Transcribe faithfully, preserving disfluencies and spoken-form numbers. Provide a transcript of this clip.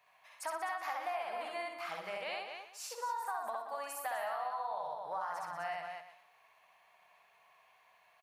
정답 달래. 우리는 달래를 심어서 먹고 있어요. 와, 정말